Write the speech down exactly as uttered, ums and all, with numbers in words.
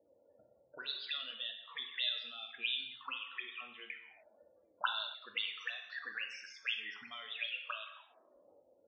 It's done about three thousand R P M, twenty-two hundred uh, to be exact, because that's just the motor, but